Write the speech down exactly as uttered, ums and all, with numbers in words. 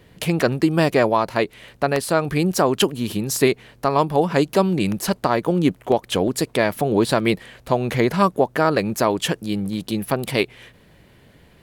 傾緊啲咩嘅話題，但係相片就足以顯示特朗普喺今年七大工業國組織嘅峰會上面，同其他國家領袖出現意見分歧。